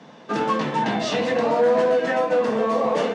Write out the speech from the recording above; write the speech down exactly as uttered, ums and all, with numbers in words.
She can hold down the road.